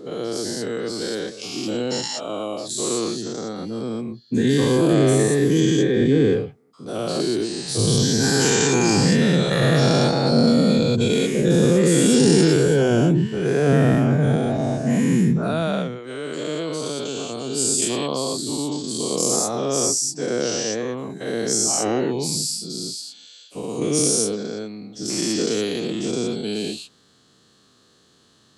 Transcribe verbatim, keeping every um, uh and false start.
Endlich.